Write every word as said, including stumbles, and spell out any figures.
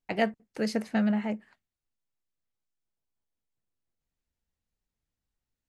حاجات مش هتفهم منها حاجة.